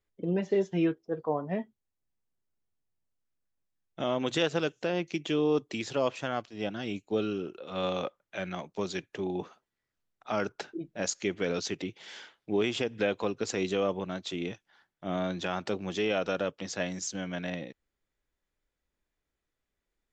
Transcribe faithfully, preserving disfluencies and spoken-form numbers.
इनमें से सही उत्तर कौन है? अ, मुझे ऐसा लगता है कि जो तीसरा ऑप्शन आपने दिया ना, equal and opposite to earth escape velocity, वही शायद ब्लैक होल का सही जवाब होना चाहिए। अ, जहाँ तक मुझे याद आ रहा है, अपनी साइंस में मैंने